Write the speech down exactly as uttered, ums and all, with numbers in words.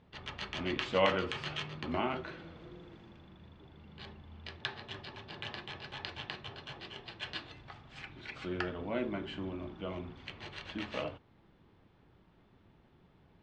on each side of the mark. Just clear that away, make sure we're not going too far.